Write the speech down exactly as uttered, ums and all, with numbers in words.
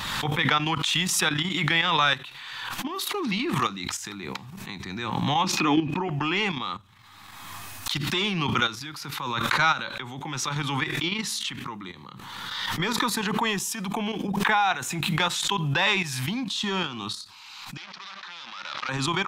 vou pegar notícia ali e ganhar like. Mostra o livro ali que você leu, entendeu? Mostra um problema que tem no Brasil que você fala, cara, eu vou começar a resolver este problema. Mesmo que eu seja conhecido como o cara, assim, que gastou dez, vinte anos dentro da Câmara para resolver